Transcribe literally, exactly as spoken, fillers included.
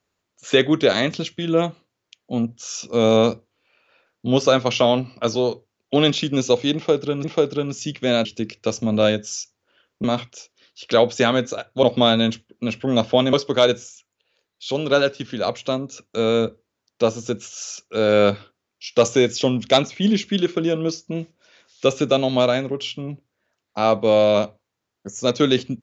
sehr gute Einzelspieler und, äh, muss einfach schauen. Also, unentschieden ist auf jeden Fall drin. Auf jeden Fall drin. Sieg wäre wichtig, dass man da jetzt macht. Ich glaube, sie haben jetzt noch mal einen, einen Sprung nach vorne. Wolfsburg hat jetzt schon relativ viel Abstand, äh, dass es jetzt, äh, dass sie jetzt schon ganz viele Spiele verlieren müssten, dass sie dann noch mal reinrutschen. Aber es ist natürlich